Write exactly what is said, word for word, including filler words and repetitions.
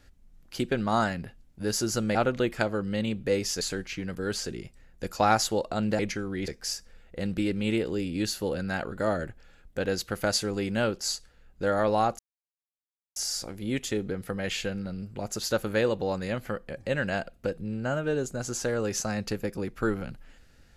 Keep in mind, this is undoubtedly cover many basic Search University. The class will undoubtedly research and be immediately useful in that regard, but as Professor Lee notes, there are lots of YouTube information and lots of stuff available on the inf- internet, but none of it is necessarily scientifically proven.